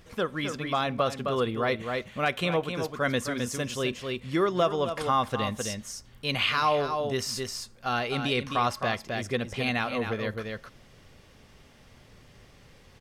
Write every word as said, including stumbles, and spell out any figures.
the reasoning behind bustability, right? Right. When I came when up I came with this up premise, with this premise, it was essentially, it was essentially your level, your level of confidence, confidence in how, how this, this uh, N B A, uh, prospect, prospect is going to pan out over their, over their